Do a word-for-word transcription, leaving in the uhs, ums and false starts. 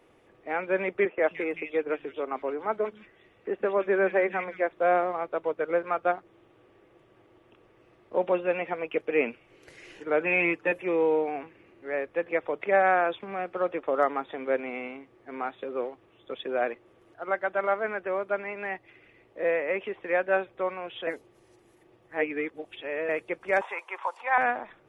Εάν δεν υπήρχε αυτή η συγκέντρωση των απορριμμάτων, πιστεύω ότι δεν θα είχαμε και αυτά τα αποτελέσματα όπως δεν είχαμε και πριν. Δηλαδή τέτοιου, τέτοια φωτιά, ας πούμε, πρώτη φορά μας συμβαίνει εμάς εδώ στο Σιδάρι. Αλλά καταλαβαίνετε, όταν είναι, ε, έχεις τριάντα τόνους ε, και πιάσει εκεί φωτιά,